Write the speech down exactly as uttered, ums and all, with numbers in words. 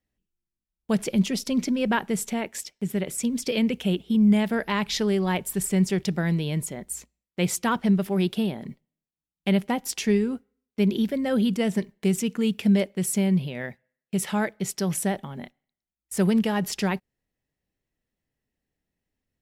What's interesting to me about this text is that it seems to indicate he never actually lights the censer to burn the incense. They stop him before he can. And if that's true, then even though he doesn't physically commit the sin here, his heart is still set on it. So when God strikes